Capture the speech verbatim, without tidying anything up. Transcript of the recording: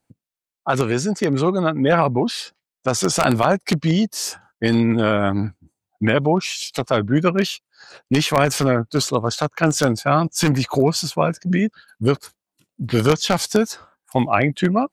Also wir sind hier im sogenannten Meererbusch. Das ist ein Waldgebiet in ähm, Meerbusch, Stadtteil Büderich, nicht weit von der Düsseldorfer Stadtgrenze entfernt. Ziemlich großes Waldgebiet, wird bewirtschaftet vom Eigentümer.